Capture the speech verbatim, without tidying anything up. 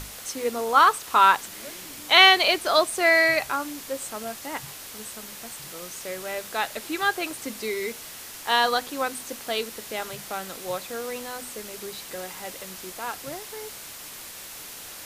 to the last part, and it's also um, the summer fair, the summer festival. So we've got a few more things to do. Uh, Lucky wants to play with the Family Fun water arena, so maybe we should go ahead and do that. Where is it?